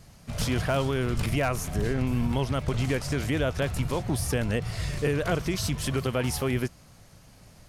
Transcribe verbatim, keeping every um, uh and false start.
Przyjechały gwiazdy, można podziwiać też wiele atrakcji wokół sceny. Artyści przygotowali swoje występy.